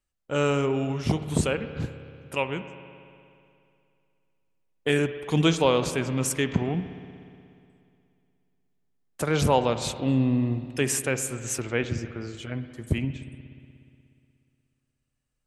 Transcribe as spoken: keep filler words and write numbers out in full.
Ah, o jogo do sério, literalmente. É, com dois dólares tens uma escape room, três dólares um taste test de cervejas e coisas do género, tipo vinhos.